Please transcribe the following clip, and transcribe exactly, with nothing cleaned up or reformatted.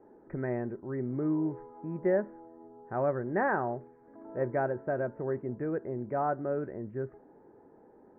command, remove ediff. However, now they've got it set up to where you can do it in God mode and just